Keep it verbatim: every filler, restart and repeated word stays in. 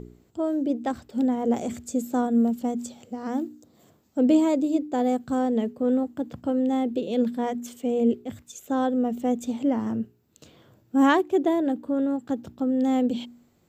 قم بالضغط هنا على اختصار مفاتيح العام، وبهذه الطريقة نكون قد قمنا بإلغاء تفعيل اختصار مفاتيح العام، وهكذا نكون قد قمنا بحفظ